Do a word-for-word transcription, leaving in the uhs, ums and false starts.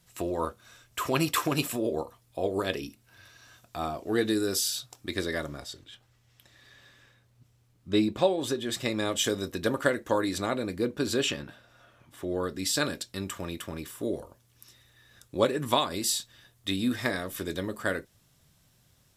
for twenty twenty-four already. Uh, we're going to do this because I got a message. The polls that just came out show that the Democratic Party is not in a good position for the Senate in twenty twenty-four. What advice do you have for the Democratic